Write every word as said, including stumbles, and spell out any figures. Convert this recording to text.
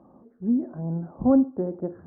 wie ein Hund, der